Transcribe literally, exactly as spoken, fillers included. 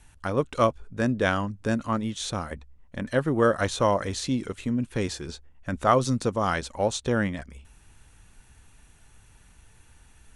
I looked up, then down, then on each side, and everywhere I saw a sea of human faces and thousands of eyes all staring at me.